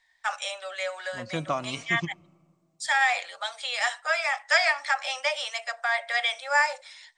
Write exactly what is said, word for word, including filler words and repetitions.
ทำเองเร็ว ๆ เลย อย่างเมนู ช่นตอนนี้ ง่าย ๆ ใช่ หรือบางที อะ ก็ยัง ก็ยังทำเองได้อีกในกระปาย ประเด็นที่ว่า